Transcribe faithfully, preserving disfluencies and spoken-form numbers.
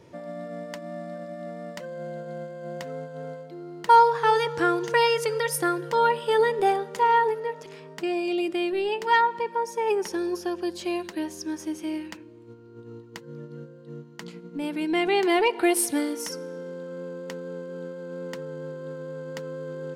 Oh, how they pound, raising their sound, o'er hill and dale, telling their tale. Gaily they ring while people sing songs of good cheer. Christmas is here. Merry, merry, merry Christmas.